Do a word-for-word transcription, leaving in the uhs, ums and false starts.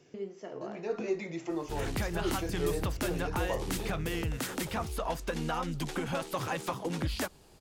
Keine hatte Lust auf deine alten Kamellen. Wie kamst du auf deinen Namen? Du gehörst doch einfach umgeschäft.